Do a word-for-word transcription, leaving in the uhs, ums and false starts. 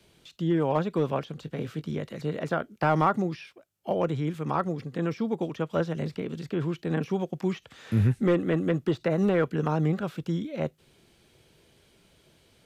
de er jo også gået voldsomt tilbage, fordi at, altså, altså, der er jo markmus over det hele, for markmusen, den er super god til at brede sig i landskabet, det skal vi huske, den er super robust, mm-hmm. men, men, men bestanden er jo blevet meget mindre, fordi at